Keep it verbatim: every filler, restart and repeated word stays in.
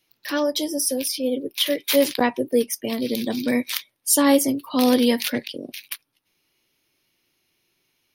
Colleges associated with churches rapidly expanded in number, size and quality of curriculum.